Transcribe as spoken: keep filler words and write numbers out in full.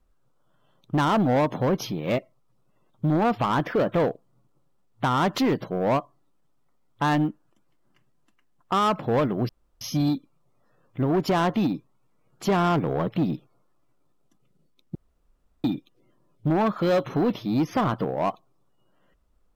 拿摩婆伽，摩伐特豆，达智陀，安，阿婆卢悉，卢迦帝，迦罗帝，摩诃菩提萨埵，